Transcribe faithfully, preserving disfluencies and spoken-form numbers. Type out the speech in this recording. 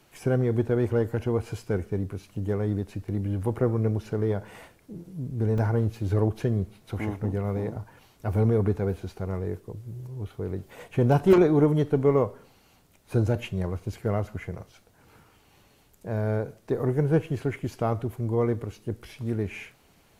extrémně obětavých lékařů a sester, kteří prostě dělají věci, které by opravdu nemuseli a byli na hranici zhroucení, co všechno dělali a, a velmi obětavě se starali jako o svoje lidi. Čili na téhle úrovni to bylo senzační a vlastně skvělá zkušenost. E, ty organizační složky státu fungovaly prostě příliš